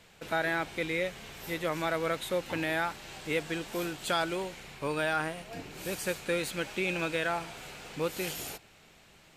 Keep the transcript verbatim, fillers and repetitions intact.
बता रहे हैं आपके लिए, ये जो हमारा वर्कशॉप नया ये बिल्कुल चालू हो गया है। देख सकते हो इसमें टीन वगैरह बहुत ही